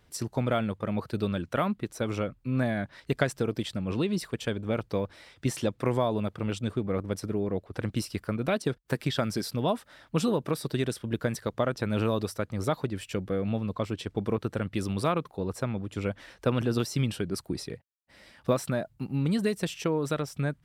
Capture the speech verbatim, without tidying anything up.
цілком реально перемогти Дональд Трамп, і це вже не якась теоретична можливість, хоча відверто після провалу на проміжних виборах двадцять другого року трампійських кандидатів такий шанс існував. Можливо, просто тоді республіканська партія не вжила достатніх заходів, щоб, умовно кажучи, побороти трампізм у зародку, але це, мабуть, уже тема для зовсім іншої дискусії. Власне, мені здається, що зараз не